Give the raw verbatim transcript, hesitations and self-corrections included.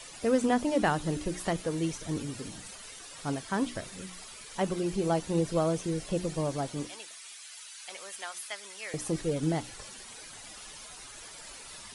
There was nothing about him to excite the least uneasiness. On the contrary, I believe he liked me as well as he was capable of liking anyone, and it was now seven years since we had met.